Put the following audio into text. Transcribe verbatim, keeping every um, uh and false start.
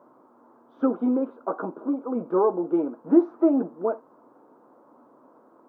So he makes a completely durable game. This thing went...